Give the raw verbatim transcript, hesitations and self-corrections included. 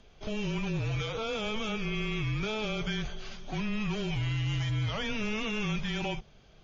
يقولون آمنا به كل من عند ربنا